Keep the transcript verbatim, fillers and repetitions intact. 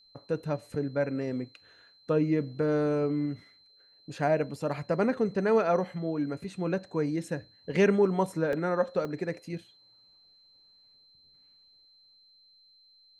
حطيتها في البرنامج. طيب آمم، مش عارف بصراحة. طب أنا كنت ناوي أروح مول، ما فيش مولات كويسة غير مول مصر لأن أنا رُحته قبل كده كتير؟